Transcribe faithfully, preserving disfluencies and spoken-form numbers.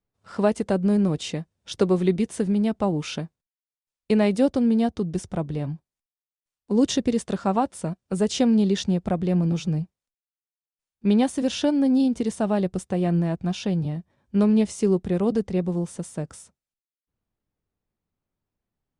Хватит одной ночи, чтобы влюбиться в меня по уши. И найдет он меня тут без проблем. Лучше перестраховаться, зачем мне лишние проблемы нужны. Меня совершенно не интересовали постоянные отношения, но мне в силу природы требовался секс.